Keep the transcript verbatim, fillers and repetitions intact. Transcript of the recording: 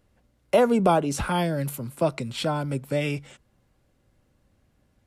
Everybody's hiring from fucking Sean McVay